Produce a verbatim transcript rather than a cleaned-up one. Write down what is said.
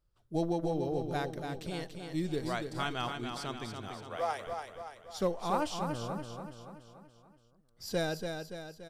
Whoa, whoa, whoa, whoa, whoa, back up. You can't do this. Right, time out. Time something's not right. Right, right, right. So Oshner said,